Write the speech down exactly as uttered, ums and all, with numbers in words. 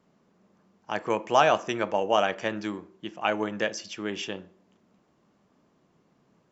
I could apply or think about what I can do if I were in that situation